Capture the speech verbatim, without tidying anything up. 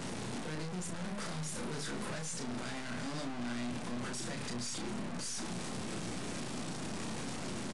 but it was not a class that was requested by our alumni or prospective students.